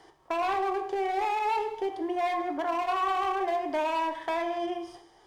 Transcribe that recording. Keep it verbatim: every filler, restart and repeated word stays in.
Patikėkit, mieli broliai, dar šiais